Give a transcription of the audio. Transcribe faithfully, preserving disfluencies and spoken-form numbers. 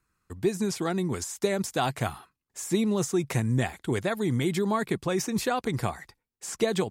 Your business running with Stamps dot com. Seamlessly connect with every major marketplace and shopping cart. Schedule